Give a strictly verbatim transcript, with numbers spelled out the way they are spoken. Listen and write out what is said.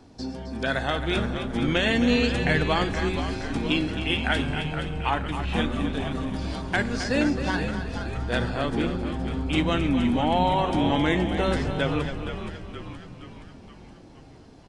There have been many advances in A I, artificial intelligence. At the same time, there have been even more momentous developments.